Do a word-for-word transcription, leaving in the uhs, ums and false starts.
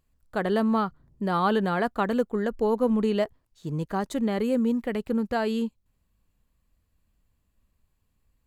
கடலம்மா, நாலு நாளா கடலுக்குள்ள போக முடியல. இன்னிக்காச்சும் நெறைய மீன் கெடைக்கணும் தாயீ.